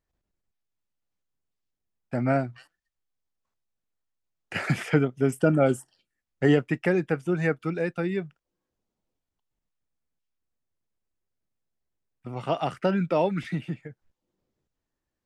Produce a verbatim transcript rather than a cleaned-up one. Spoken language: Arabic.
تمام. طب استنى بس، هي بتتكلم، انت بتقول هي بتقول ايه طيب؟ طب أخ- اختار انت عمري.